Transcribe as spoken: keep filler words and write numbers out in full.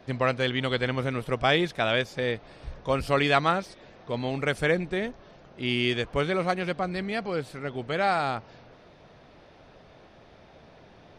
Es importante el vino que tenemos en nuestro país, cada vez se consolida más como un referente y después de los años de pandemia pues recupera